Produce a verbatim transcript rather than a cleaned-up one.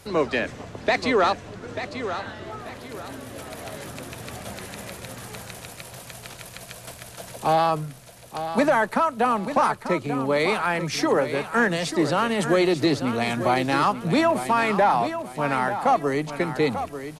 Moved in. Back to you, Ralph. Back to you, Ralph. Back to you, Ralph. Um, uh, with our countdown with clock our countdown taking away, clock I'm sure away, that Ernest sure is on his way to Disneyland by now. We'll find out we'll when our coverage continues.